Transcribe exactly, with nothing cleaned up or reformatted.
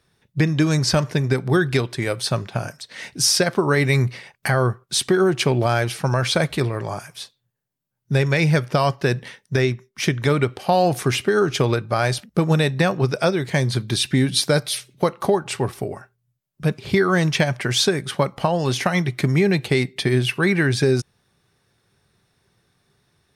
been doing something that we're guilty of sometimes, separating our spiritual lives from our secular lives. They may have thought that they should go to Paul for spiritual advice, but when it dealt with other kinds of disputes, that's what courts were for. But here in chapter six, what Paul is trying to communicate to his readers is